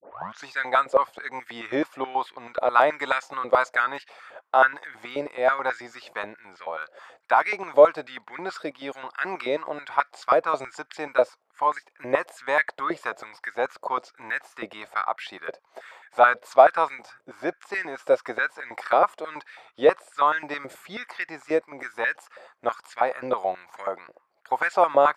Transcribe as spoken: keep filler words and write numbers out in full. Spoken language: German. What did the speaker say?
sich dann ganz oft irgendwie hilflos und alleingelassen und weiß gar nicht, an wen er oder sie sich wenden soll. Dagegen wollte die Bundesregierung angehen und hat zweitausendsiebzehn das Vorsicht Netzwerkdurchsetzungsgesetz, kurz NetzDG, verabschiedet. Seit zweitausendsiebzehn ist das Gesetz in Kraft und jetzt sollen dem viel kritisierten Gesetz noch zwei Änderungen folgen. Professor Marc